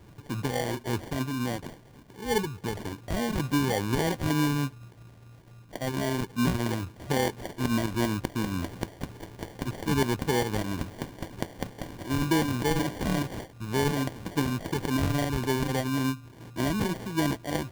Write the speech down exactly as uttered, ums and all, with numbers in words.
today is something that's a little bit different. I'm going to do a red onion and then my carrots in my green peas instead of a red onion. I'm doing very fast, very thin chicken out of the red onion, and I'm also going to add